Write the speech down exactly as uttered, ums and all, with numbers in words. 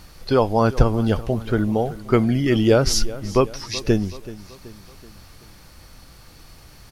Les acteurs vont intervenir ponctuellement, comme Lee Elias ou Bob Fustani.